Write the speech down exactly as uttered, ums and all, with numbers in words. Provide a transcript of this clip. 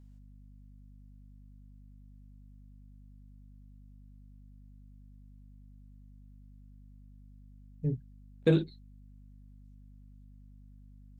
في ال-